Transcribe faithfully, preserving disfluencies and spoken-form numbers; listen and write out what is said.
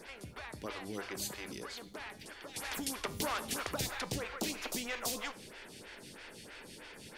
but the work is tedious. To the front, back to break beats, being all you.